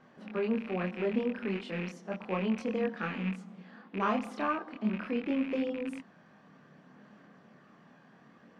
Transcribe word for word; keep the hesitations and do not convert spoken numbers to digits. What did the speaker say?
bring forth living creatures according to their kinds, livestock and creeping things,